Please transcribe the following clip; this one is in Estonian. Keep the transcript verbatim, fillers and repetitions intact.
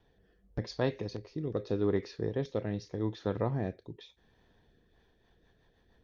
Läks väikeseks iluprotseduuriks või restoranist käiguks veel raha jätkuks.